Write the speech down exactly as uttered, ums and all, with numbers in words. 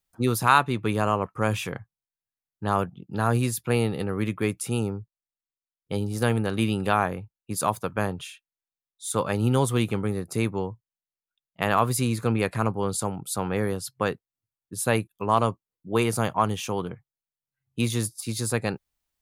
He was happy, but he had a lot of pressure. Now now he's playing in a really great team, and he's not even the leading guy. He's off the bench. So and he knows what he can bring to the table. And obviously he's gonna be accountable in some some areas, but it's like a lot of weight is not on his shoulder. He's just he's just like an